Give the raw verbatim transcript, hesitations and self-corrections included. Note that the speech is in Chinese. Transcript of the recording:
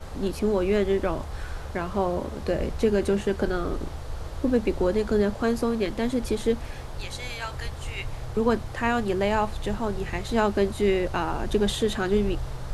你情我愿这种。然后对这个就是可能会不会比国内更加宽松一点，但是其实也是要根据，如果他要你 lay off 之后，你还是要根据啊、呃、这个市场，就是你